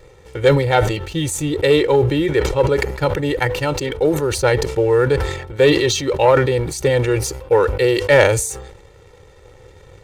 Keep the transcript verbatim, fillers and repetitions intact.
Then we have the P C A O B, the Public Company Accounting Oversight Board. They issue auditing standards, or A S.